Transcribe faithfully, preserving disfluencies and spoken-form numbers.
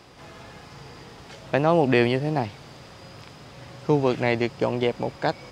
Phải nói một điều như thế này, khu vực này được dọn dẹp một cách